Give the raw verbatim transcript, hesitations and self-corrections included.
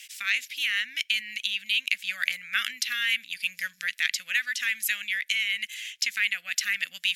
five p.m. in the evening. If you're in Mountain Time, you can convert that to whatever time zone you're in to find out what time it will be